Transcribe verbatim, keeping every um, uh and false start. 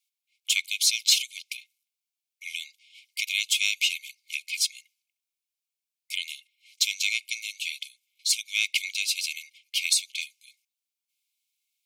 죄값을 치르고 있다. 물론 그들의 죄에 비하면 약하지만. 그러나 전쟁이 끝난 뒤에도 서구의 경제 제재는 계속되었고